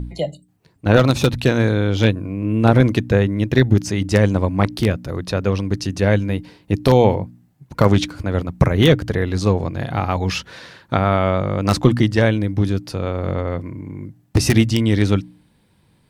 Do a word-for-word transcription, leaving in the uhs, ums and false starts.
Наверное, все-таки, Жень, на рынке-то не требуется идеального макета. У тебя должен быть идеальный, и то, в кавычках, наверное, проект реализованный, а уж э, насколько идеальный будет э, посередине результат,